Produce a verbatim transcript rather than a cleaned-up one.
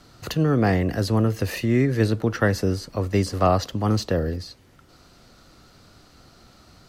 often remain as one of the few visible traces of these vast monasteries.